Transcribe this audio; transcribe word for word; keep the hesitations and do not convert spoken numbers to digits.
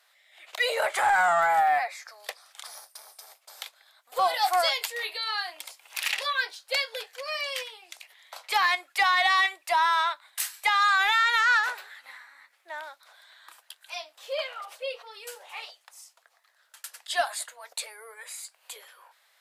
Be a terrorist! Put up for... sentry guns! Launch deadly flames! Dun dun dun dun! Dun dun dun! dun. And kill people you hate! Just what terrorists do.